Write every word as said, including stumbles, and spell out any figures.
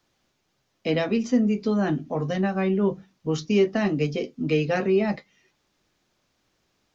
Erabiltzen ditudan ordenagailu guztietan gehigarriak